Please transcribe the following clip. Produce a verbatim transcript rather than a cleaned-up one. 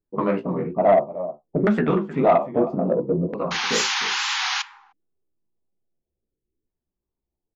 考える人もいるから、果たしてどっちがどっちなんだろうと思うことがあって、